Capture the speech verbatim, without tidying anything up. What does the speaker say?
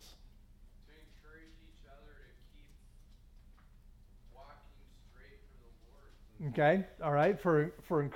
to encourage each other to keep walking straight for the Lord. Okay, all right, for for